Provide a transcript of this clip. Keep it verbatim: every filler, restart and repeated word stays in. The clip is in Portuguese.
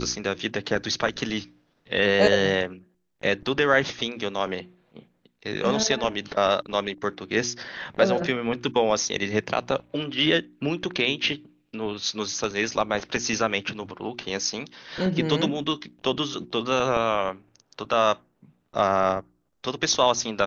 assim, da vida, que é do Spike Lee. É, é Do the Right Thing o nome. Eu não sei o nome, da, nome em português, mas é um filme muito bom, assim. Ele retrata um dia muito quente nos, nos Estados Unidos, lá mais precisamente no Brooklyn, assim. E todo Uhum. mundo, todos, toda, toda, a, todo o pessoal, assim, da